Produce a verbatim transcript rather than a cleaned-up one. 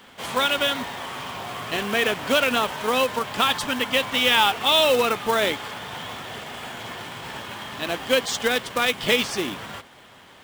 In front of him and made a good enough throw for Kochman to get the out. Oh, what a break. And a good stretch by Casey.